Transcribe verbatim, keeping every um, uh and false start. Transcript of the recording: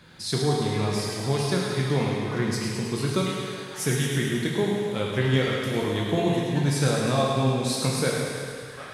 Сьогодні у нас в гостях відомий український композитор Сергій Федютиков, прем'єра твору якого відбудеться на одному з концертів.